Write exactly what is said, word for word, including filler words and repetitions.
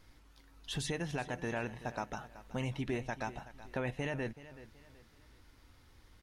Su sede es la Catedral de Zacapa, municipio de Zacapa, cabecera del